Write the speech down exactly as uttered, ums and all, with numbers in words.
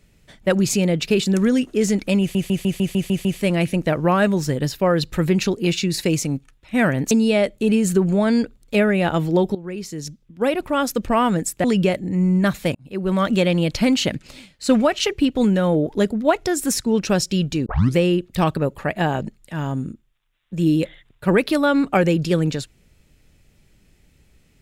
that we see in education. There really isn't anything, I think, that rivals it as far as provincial issues facing parents. And yet it is the one area of local races right across the province that really get nothing. It will not get any attention. So what should people know? Like, what does the school trustee do? They talk about uh, um, the curriculum. Are they dealing just